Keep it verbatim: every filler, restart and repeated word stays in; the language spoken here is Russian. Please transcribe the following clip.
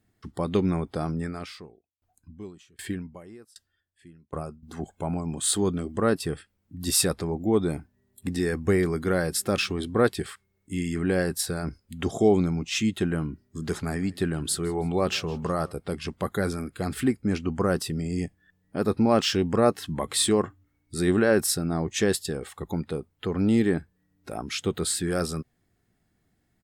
Подобного там не нашел. Был еще фильм «Боец», фильм про двух, по-моему, сводных братьев десятого года, где Бейл играет старшего из братьев и является духовным учителем, вдохновителем своего младшего брата. Также показан конфликт между братьями, и этот младший брат, боксер, заявляется на участие в каком-то турнире, там что-то связано